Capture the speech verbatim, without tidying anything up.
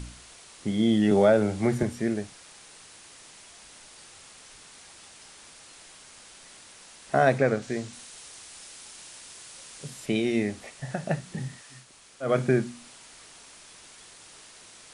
Sí, igual, muy sensible. Ah, claro, sí. Sí. Aparte,